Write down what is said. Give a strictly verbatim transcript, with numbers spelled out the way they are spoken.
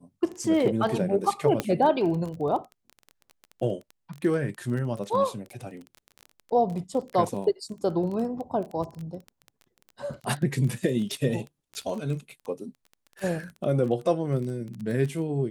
근데 그치. 아니, 도미노피자 이런 뭐 데 학교에 시켜가지고 배달이 오는 거야? 어 학교에 금요일마다 점심에 배달이 오. 와, 미쳤다. 근데 그래서 진짜 너무 행복할 것 같은데. 아니 근데 어, 이게 처음에는 행복했거든. 어, 아 근데 먹다 보면은 매주